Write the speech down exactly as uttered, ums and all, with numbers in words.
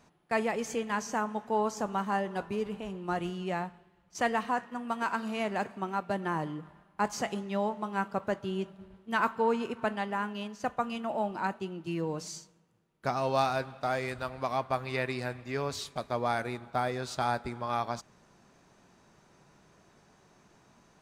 Kaya isinasamo ko sa mahal na Birheng Maria, sa lahat ng mga anghel at mga banal, at sa inyo, mga kapatid, na ako'y ipanalangin sa Panginoong ating Diyos. Kaawaan tayo ng makapangyarihan Diyos, patawarin tayo sa ating mga kasalanan.